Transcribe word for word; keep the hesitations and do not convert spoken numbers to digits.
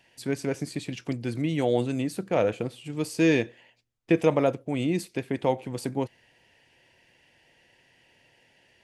Se você tivesse insistido, tipo, em dois mil e onze nisso, cara, a chance de você ter trabalhado com isso, ter feito algo que você